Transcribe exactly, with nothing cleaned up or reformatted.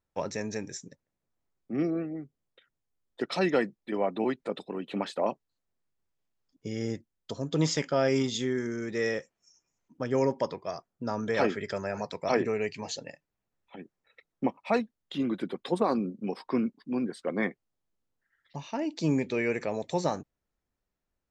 は全然ですね。うーん。で、海外ではどういったところ行きました？えーっと、本当に世界中で、まあ、ヨーロッパとか南米アはい、フリカの山とかはい、いろいろ行きましたね。はい。まあ、ハイキングというと登山も含むんですかね。まあ、ハイキングというよりかはもう登山